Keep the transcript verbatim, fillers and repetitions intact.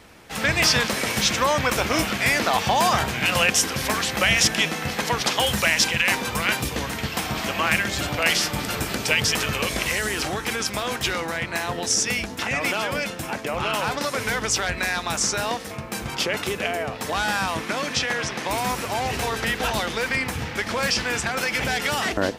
Finishing strong with the hoop and the harm. Well, it's the first basket, first home basket ever, right, for the Miners. His base takes it to the hoop. Gary is working his mojo right now. We'll see. Can he do it? I don't know. I'm a little bit nervous right now myself. Check it out. Wow, no chairs involved. All four people are living. The question is, how do they get back up? All right.